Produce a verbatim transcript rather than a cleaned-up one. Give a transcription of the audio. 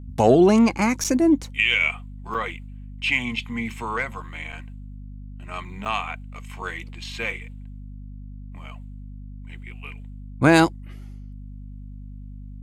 bowling accident? Yeah, right. Changed me forever, man. And I'm not afraid to say it. Well, maybe a little. Well...